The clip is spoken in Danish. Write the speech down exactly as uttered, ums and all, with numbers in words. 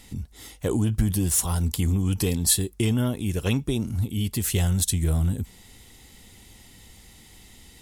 at udbyttet fra en given uddannelse ender i et ringbind i det fjerneste hjørne.